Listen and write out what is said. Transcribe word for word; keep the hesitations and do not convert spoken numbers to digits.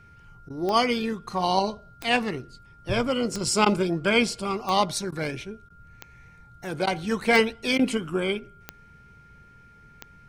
What do you call evidence? Evidence is something based on observation that you can integrate